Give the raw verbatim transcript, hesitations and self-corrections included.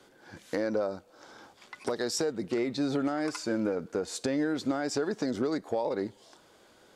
And uh, like I said, the gauges are nice and the, the stinger's nice. Everything's really quality.